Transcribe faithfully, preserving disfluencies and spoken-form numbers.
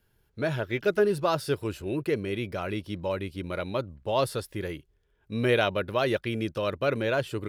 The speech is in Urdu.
میں حقیقتاً اس بات سے خوش ہوں کہ میری گاڑی کی باڈی کی مرمت بہت سستی رہی۔ میرا بٹوا یقینی طور پر میرا شکر